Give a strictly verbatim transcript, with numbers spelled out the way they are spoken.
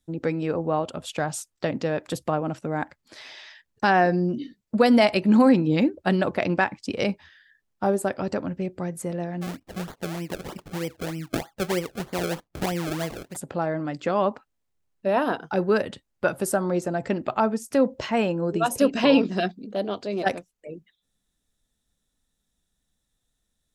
bring you a world of stress. Don't do it. Just buy one off the rack. Um, when they're ignoring you and not getting back to you, I was like, I don't want to be a bridezilla and that people would bring, if they were paying me like a supplier in my job, yeah, I would. But for some reason I couldn't. But I was still paying all these people. I'm still paying them. They're not doing it like, for free.